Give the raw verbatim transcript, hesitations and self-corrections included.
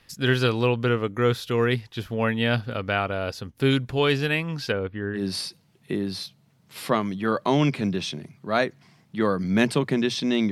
There's a little bit of a gross story, just warn you, about uh, some food poisoning. So if you're... Is, is from your own conditioning, right? Your mental conditioning,